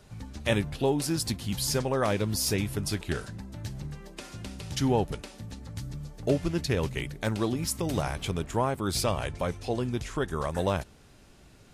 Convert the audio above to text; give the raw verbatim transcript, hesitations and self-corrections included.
and it closes to keep similar items safe and secure. To open, open the tailgate and release the latch on the driver's side by pulling the trigger on the latch.